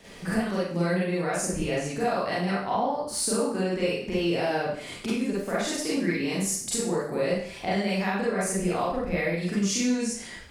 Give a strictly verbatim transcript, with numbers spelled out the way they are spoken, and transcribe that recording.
kind of like learn a new recipe as you go, and they're all so good. They they uh, give you the freshest ingredients to work with, and then they have the recipe all prepared. You can choose